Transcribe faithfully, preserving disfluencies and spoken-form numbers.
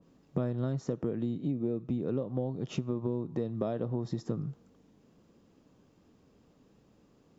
by line separately, it will be a lot more achievable than by the whole system.